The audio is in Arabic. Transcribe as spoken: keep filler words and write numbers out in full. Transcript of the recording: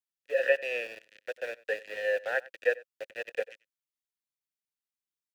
في أغاني مثلًا زي معاك بجد، أغنية جميلة.